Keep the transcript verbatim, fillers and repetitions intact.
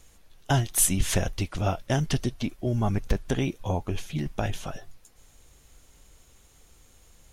Als sie fertig war, erntete die Oma mit der Drehorgel viel Beifall.